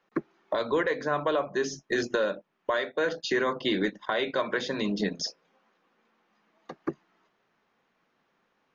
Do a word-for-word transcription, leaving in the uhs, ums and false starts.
A good example of this is the Piper Cherokee with high compression engines.